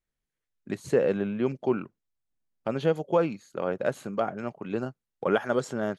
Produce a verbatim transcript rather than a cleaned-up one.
للسائل لليوم كله. فانا شايفه كويس لو هيتقسم بقى علينا كلنا، ولا احنا بس اللي